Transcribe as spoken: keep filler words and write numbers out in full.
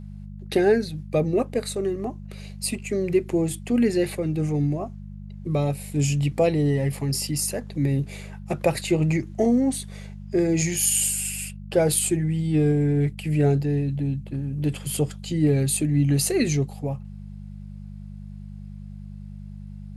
quinze, bah moi personnellement, si tu me déposes tous les iPhones devant moi, bah f- je dis pas les iPhone six sept mais à partir du onze euh, jusqu'à celui euh, qui vient de- de- de- d'être sorti, euh, celui le seize je crois.